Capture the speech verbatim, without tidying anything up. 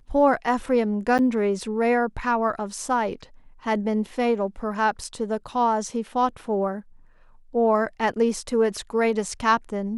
Poor Ephraim Gundry's rare power of sight had been fatal perhaps to the cause he fought for, or at least to its greatest captain.